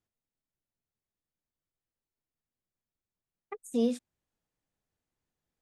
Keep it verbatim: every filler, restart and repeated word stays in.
其实